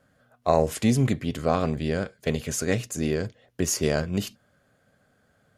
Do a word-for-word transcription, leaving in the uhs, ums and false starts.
Auf diesem Gebiet waren wir, wenn ich es recht sehe, bisher nicht.